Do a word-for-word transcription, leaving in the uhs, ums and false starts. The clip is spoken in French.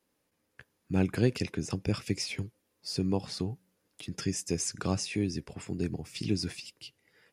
Malgré quelques imperfections, ce morceau, d'une tristesse gracieuse et profondément philosophique